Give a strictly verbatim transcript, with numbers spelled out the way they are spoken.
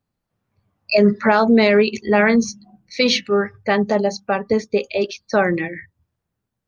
En Proud Mary, Laurence Fishburne canta las partes de Ike Turner.